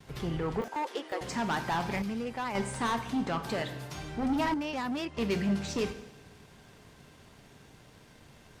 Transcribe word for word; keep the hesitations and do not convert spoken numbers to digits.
कि लोगों को एक अच्छा वातावरण मिलेगा। साथ ही डॉक्टर पूनिया ने आमेर के विभिन्न क्षेत्र